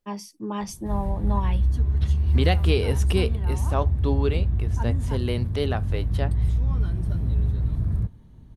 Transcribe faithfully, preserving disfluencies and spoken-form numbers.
más, más no, no hay. Mira que es que está octubre, que está excelente la fecha.